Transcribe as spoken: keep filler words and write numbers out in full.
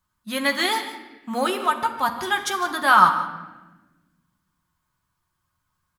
என்னது, மொய் மட்டும் பத்து லட்சம் வந்ததா?